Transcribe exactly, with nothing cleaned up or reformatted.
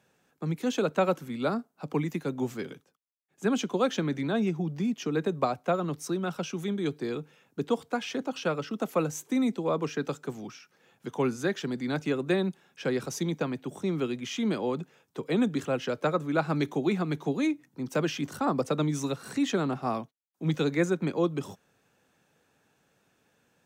במקרה של אתר הטבילה, הפוליטיקה גוברת. זה מה שקורה כשמדינה יהודית שולטת באתר הנוצרי מהחשובים ביותר, בתוך תא שטח שהרשות הפלסטינית רואה בו שטח כבוש. וכל זה כשמדינת ירדן, שהיחסים איתה מתוחים ורגישים מאוד, טוענת בכלל שאתר הטבילה המקורי המקורי נמצא בשטחה, בצד המזרחי של הנהר, ומתרגזת מאוד בכל...